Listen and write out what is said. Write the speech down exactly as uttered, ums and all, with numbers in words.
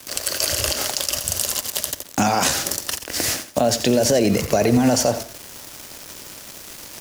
ಆ first class ಆಗಿದೆ ಪರಿಮಳ ಸಹ.